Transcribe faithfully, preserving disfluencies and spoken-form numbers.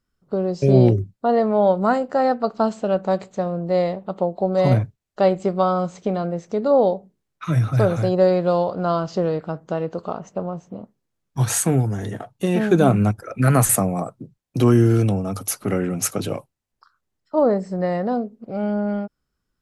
苦しい。おー、まあでも、毎回やっぱパスタだと飽きちゃうんで、やっぱお米はい。が一番好きなんですけど、はいはいそうですね。いはい。ろいろな種類買ったりとかしてますね。あ、そうなんや。えー普うんうん。段なんか、ナナさんはどういうのをなんか作られるんですか、じゃあ。そうですね。なん、うーん。